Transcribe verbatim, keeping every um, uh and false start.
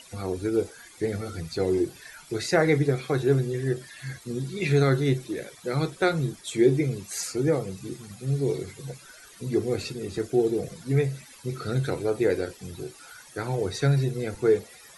啊，我觉得人也会很焦虑。我下一个比较好奇的问题是，你意识到这一点，然后当你决定辞掉你第一份工作的时候，你有没有心里一些波动？因为你可能找不到第二家工作，然后我相信你也会